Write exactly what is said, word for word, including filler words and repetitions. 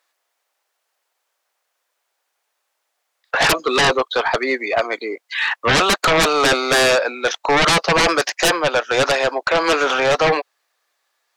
الحمد لله يا دكتور حبيبي، عامل ايه؟ بقول لك هو ال- ال- ال- الكورة طبعا بتكمل الرياضة، هي مكمل الرياضة